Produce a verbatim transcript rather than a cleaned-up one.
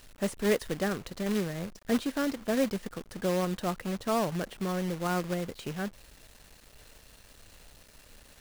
Her spirits were damped at any rate, and she found it very difficult to go on talking at all, much more in the wild way that she had.